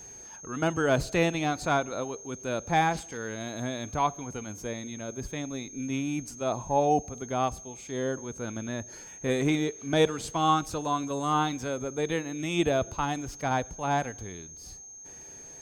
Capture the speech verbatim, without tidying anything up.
I remember uh, standing outside uh, w- with the pastor and, and talking with him and saying, you know, this family needs the hope of the gospel shared with them. And uh, he made a response along the lines uh, that they didn't need a pie-in-the-sky platitudes.